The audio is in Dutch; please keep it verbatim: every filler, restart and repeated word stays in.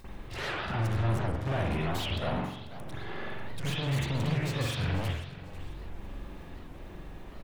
Gaan we dan naar het plein in Amsterdam. Tussen negentien drieënzestig